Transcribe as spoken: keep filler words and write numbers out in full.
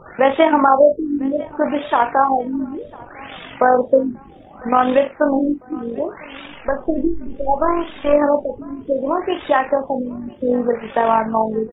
वैसे हमारे तो भी शाकाहारी है, पर कोई नॉनवेज तो नहीं खाएंगे, बस फिर भी ज्यादा से हमें पता नहीं चलेगा कि क्या क्या सामान नॉनवेज